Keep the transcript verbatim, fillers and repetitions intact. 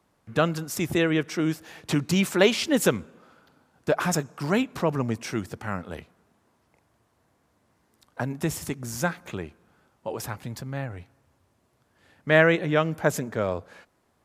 redundancy theory of truth, to deflationism that has a great problem with truth, apparently. And this is exactly what was happening to Mary. Mary, a young peasant girl,